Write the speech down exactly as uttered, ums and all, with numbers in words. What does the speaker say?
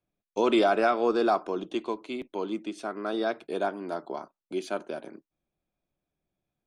Hori areago dela politikoki politizar nahiak eragindakoa, gizartearen.